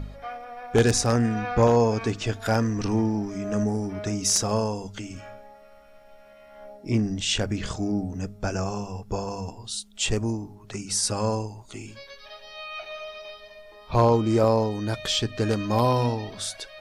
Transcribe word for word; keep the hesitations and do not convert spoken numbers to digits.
برسان باده که غم روی نمود ای ساقی، این شبیخون بلا باز چه بود ای ساقی. حالیا نقش دل ماست